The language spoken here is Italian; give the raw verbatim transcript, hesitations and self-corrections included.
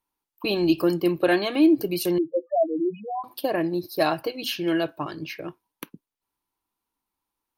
Quindi contemporaneamente bisogna guardare le ginocchia rannicchiate vicino alla pancia.